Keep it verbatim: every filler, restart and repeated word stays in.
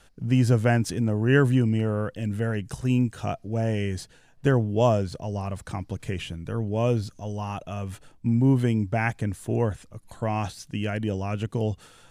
these events in the rearview mirror in very clean-cut ways, there was a lot of complication. There was a lot of moving back and forth across the ideological